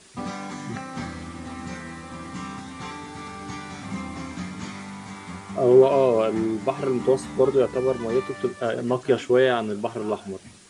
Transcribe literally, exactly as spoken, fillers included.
هو اه البحر المتوسط برضو يعتبر ميته بتبقى نقية شوية عن البحر الأحمر.